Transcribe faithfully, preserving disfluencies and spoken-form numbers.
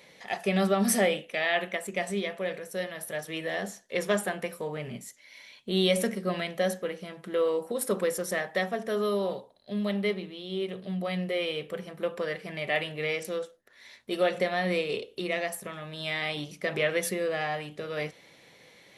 a qué nos vamos a dedicar casi casi ya por el resto de nuestras vidas, es bastante jóvenes. Y esto que comentas, por ejemplo, justo pues, o sea, te ha faltado un buen de vivir, un buen de, por ejemplo, poder generar ingresos. Digo, el tema de ir a gastronomía y cambiar de ciudad y todo eso.